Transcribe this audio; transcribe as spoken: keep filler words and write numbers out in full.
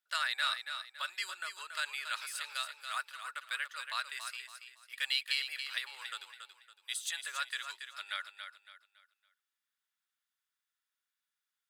ఆయన పంది ఉన్న గోతాన్ని రహస్యంగా రాత్రిపూట పెరట్లో పాతేసి ఇక నీకేమీ భయము ఉండదు, నిశ్చింతగా తిరుగు అన్నాడు.